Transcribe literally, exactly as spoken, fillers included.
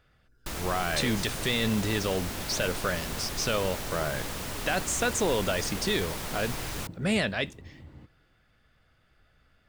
right. to defend his old set of friends. So right. that's that's a little dicey too. I, man, I